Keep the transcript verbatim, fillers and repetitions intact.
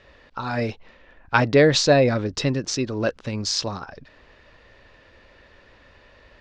I, I dare say I've a tendency to let things slide.